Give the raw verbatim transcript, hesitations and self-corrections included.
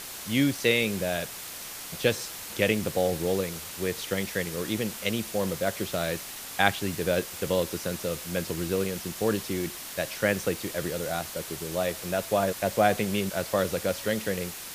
you saying that just getting the ball rolling with strength training or even any form of exercise actually de develops a sense of mental resilience and fortitude that translates to every other aspect of your life. And that's why that's why I think me, as far as like us strength training,